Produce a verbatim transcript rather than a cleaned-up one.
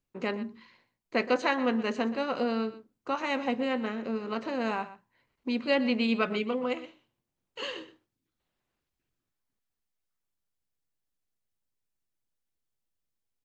เหมือนกันแต่ก็ช่างมันแต่ฉันก็เออก็ให้อภัยเพื่อนนะเออแล้วเธออะมีเพื่อนดีๆแบบนี้บ้างไหม